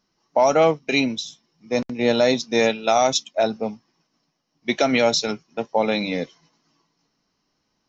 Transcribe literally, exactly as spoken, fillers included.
Power of Dreams then released their last album, "Become Yourself", the following year.